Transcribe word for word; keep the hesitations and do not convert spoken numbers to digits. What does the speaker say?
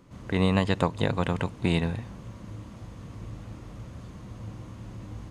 ปีนี้น่าจะตกเยอะกว่าทุกๆปีด้วย